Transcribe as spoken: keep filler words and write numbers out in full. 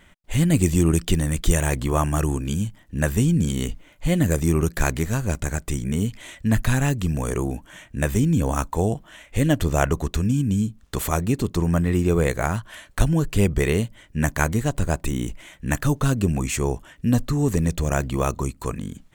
Hena gĩthiũrũrĩ kĩnene kĩa rangi wa maruni, na thĩiniĩ hena gathiũrũrĩ kangĩ ga gatagatĩ-inĩ na ka rangi mwerũ, na thĩiniĩ wako hena tũthandũkũ tũnini tũbangĩtwo tũrũmanĩrĩire wega, kamwe ke mbere na kangĩ gatagatĩ na kau kangĩ mũico, na tuothe nĩ twa rangi wa ngoikoni.